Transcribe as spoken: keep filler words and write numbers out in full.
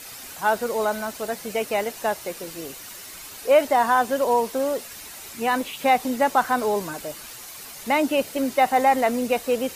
hazır olandan sonra sizə gəlib qaz çəkəcəyik. Ev də hazır oldu, yəni şikayətimizə baxan olmadı. Mən getdim dəfələrlə Mingəçevir